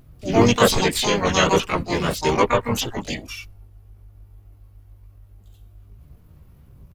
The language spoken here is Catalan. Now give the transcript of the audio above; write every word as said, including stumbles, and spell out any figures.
L'única selecció en guanyar dos campionats d'Europa consecutius.